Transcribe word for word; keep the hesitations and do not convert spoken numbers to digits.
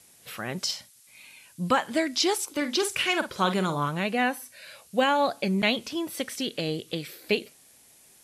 different, but they're just, they're just kind of plugging along, I guess. Well, in nineteen sixty-eight, a faithful